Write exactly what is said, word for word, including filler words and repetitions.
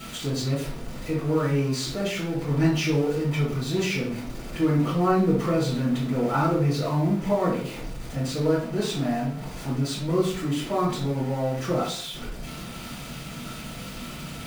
Just as if it were a special provincial interposition to incline the president to go out of his own party and select this man for this most responsible of all trusts.